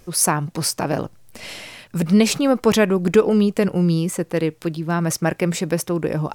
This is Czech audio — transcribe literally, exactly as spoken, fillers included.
tu sám postavil. V dnešním pořadu Kdo umí, ten umí se tedy podíváme s Markem Šebestou do jeho